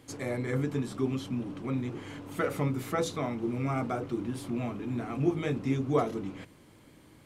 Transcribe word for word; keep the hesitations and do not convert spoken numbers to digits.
and everything is going smooth. When the, from the first song, we know about to this one, the movement they go agony.